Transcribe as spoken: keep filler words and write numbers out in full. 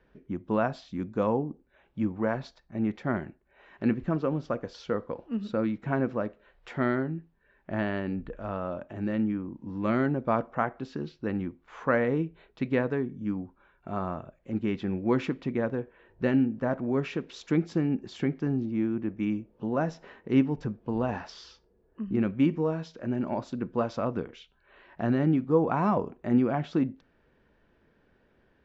You bless, you go, you rest, and you turn. And it becomes almost like a circle. Mm-hmm. So you kind of like turn, and uh, and then you learn about practices. Then you pray together. You uh, engage in worship together. Then that worship strengthens strengthens you to be blessed, able to bless. Mm-hmm. You know, be blessed, and then also to bless others. And then you go out and you actually